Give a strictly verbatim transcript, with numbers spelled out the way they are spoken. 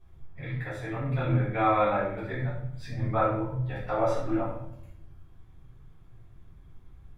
El caserón que albergaba la biblioteca, sin embargo, ya estaba saturado.